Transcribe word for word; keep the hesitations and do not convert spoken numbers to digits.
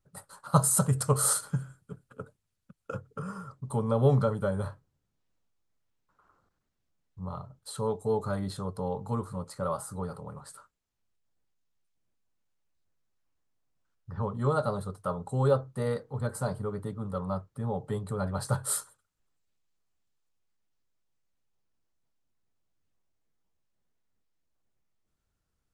あっさりとこんなもんかみたいな。まあ、商工会議所とゴルフの力はすごいなと思いました。でも、世の中の人って多分こうやってお客さん広げていくんだろうなっていうのも勉強になりました。